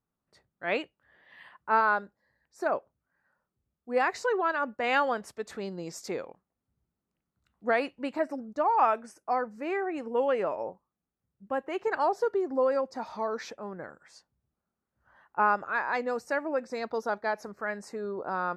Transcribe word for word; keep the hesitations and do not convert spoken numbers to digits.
right? Um, so we actually want a balance between these two, right? Because dogs are very loyal, but they can also be loyal to harsh owners. Um, I, I know several examples. I've got some friends who um,